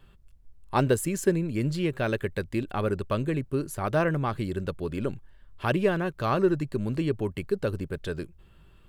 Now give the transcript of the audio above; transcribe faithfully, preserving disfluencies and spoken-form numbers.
அந்த சீசனின் எஞ்சிய காலகட்டத்தில் அவரது பங்களிப்பு சாதாரணமாக இருந்தபோதிலும், ஹரியானா காலிறுதிக்கு முந்தைய போட்டிக்கு தகுதி பெற்றது.